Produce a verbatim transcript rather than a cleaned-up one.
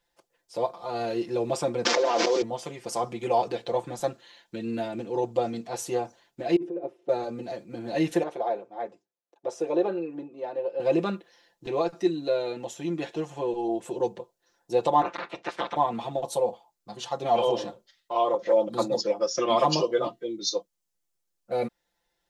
سواء آه، لو مثلا بنتكلم على الدوري المصري، فساعات بيجي له عقد احتراف مثلا من آه، من اوروبا، من اسيا، من اي فرقه في من أي- من اي فرقه في العالم عادي. بس غالبا من يعني غالبا دلوقتي ال- المصريين بيحترفوا في اوروبا. زي طبعا أكيد تسمع طبعا عن محمد صلاح، ما فيش حد ما يعرفوش اه، يعني. اعرف اه محمد بالظبط. صلاح، بس انا ما اعرفش هو محمد بيلعب فين بالظبط.